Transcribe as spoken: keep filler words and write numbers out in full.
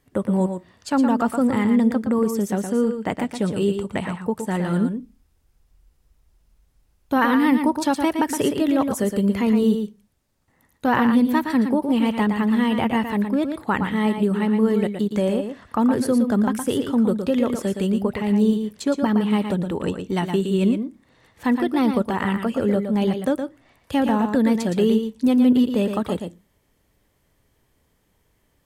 đột ngột, trong đó có phương án nâng gấp đôi số giáo sư tại các trường y thuộc đại học quốc gia lớn. Tòa án Hàn Quốc cho phép bác sĩ tiết lộ giới tính thai nhi. Tòa án Hiến pháp Hàn Quốc ngày hai mươi tám tháng hai đã ra phán quyết khoản hai điều hai mươi luật y tế có nội dung cấm bác sĩ không được tiết lộ giới tính của thai nhi trước ba mươi hai tuần tuổi là vi hiến. Phán quyết này của tòa án có hiệu lực ngay lập tức. Theo đó, từ nay trở đi, nhân viên y tế có thể